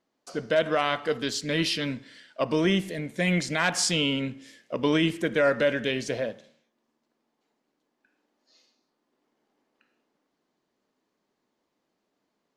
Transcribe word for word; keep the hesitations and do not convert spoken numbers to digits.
The bedrock of this nation, a belief in things not seen, a belief that there are better days ahead.